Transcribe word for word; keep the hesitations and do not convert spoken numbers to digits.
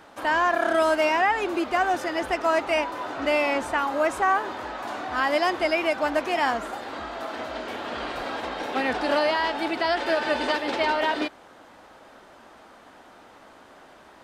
Está rodeada de invitados en este cohete de Sangüesa. Adelante, Leire, cuando quieras. Bueno, estoy rodeada de invitados, pero precisamente ahora mismo